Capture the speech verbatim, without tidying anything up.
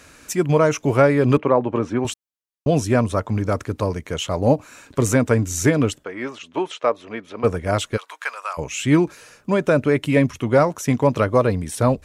Cia de Moraes Correia, natural do Brasil, onze anos à comunidade católica Shalom, presente em dezenas de países, dos Estados Unidos a Madagascar, do Canadá ao Chile. No entanto, é aqui em Portugal que se encontra agora em missão